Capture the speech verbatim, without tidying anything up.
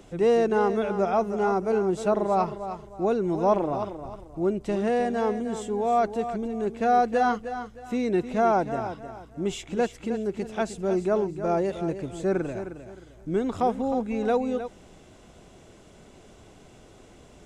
بدينا مع بعضنا بالمسرة والمضرة، وانتهينا من سواتك من نكادة في نكادة. مشكلتك انك تحسب القلب بايح لك بسره، من خفوقي لو يط